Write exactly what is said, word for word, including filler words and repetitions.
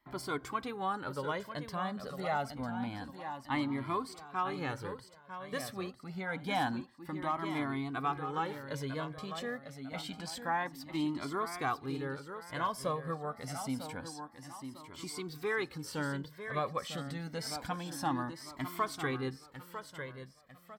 Episode twenty-one of The Life and Times of the Osborne Man. I am your host, Holly Hazard. This week we hear again from daughter Marion about her life as a young teacher as she describes being a Girl Scout leader and also her work as a seamstress. She seems very concerned about what she'll do this coming summer and frustrated